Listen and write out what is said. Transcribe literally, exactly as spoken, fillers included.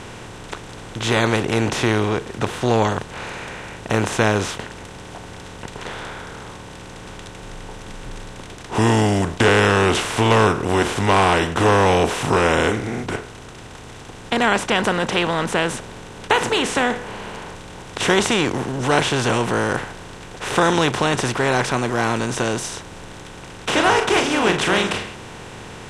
jam it into the floor, and says, "Who dares flirt with my girlfriend?" Inara stands on the table and says, "That's me, sir." Tracy rushes over, firmly plants his great axe on the ground, and says, "Can I get you a drink?"